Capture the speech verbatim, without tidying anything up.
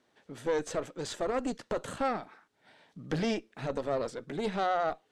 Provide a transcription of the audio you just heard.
וספרד התפתחה בלי הדבר הזה, בלי ה...